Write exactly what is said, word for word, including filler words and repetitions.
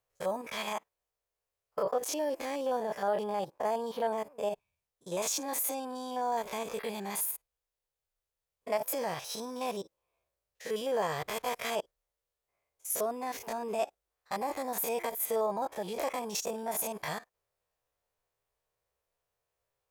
盆から、心地よい太陽の香りがいっぱいに広がって、癒しの睡眠を与えてくれます。夏はひんやり、冬は暖かい。そんな布団で、あなたの生活をもっと豊かにしてみませんか？